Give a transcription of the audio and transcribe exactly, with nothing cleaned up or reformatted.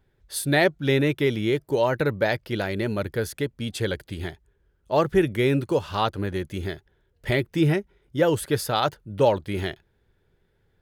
Snap لینے کے لیے کوارٹر بیک کی لائنیں مرکز کے پیچھے لگتی ہیں اور پھر گیند کو ہاتھ میں دیتی ہیں، پھینکتی ہیں یا اس کے ساتھ دوڑتی ہیں۔